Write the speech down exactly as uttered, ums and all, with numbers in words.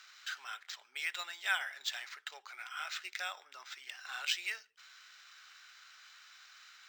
gemaakt van meer dan een jaar en zijn vertrokken naar Afrika om dan via Azië